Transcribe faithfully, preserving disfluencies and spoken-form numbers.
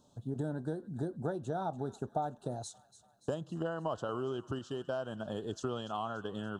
You're doing a good, good, great job with your podcast. Thank you very much. I really appreciate that. And it's really an honor to inter-